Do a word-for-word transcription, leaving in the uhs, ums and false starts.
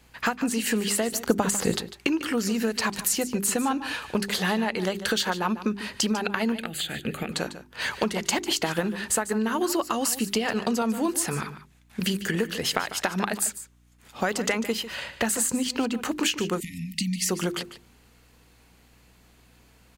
hatten sie für mich selbst gebastelt, inklusive tapezierten Zimmern und kleiner elektrischer Lampen, die man ein- und ausschalten konnte. Und der Teppich darin sah genauso aus wie der in unserem Wohnzimmer. Wie glücklich war ich damals. Heute denke ich, dass es nicht nur die Puppenstube war, die mich so glücklich